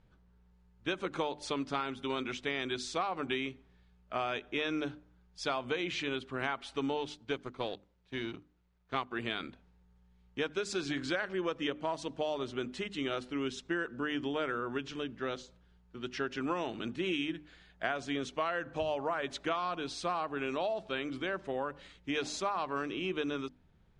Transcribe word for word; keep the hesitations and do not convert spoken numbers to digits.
difficult sometimes to understand. His sovereignty uh, in salvation is perhaps the most difficult to comprehend. Yet this is exactly what the Apostle Paul has been teaching us through his Spirit-breathed letter originally addressed to the church in Rome. Indeed, as the inspired Paul writes, God is sovereign in all things, therefore he is sovereign even in the...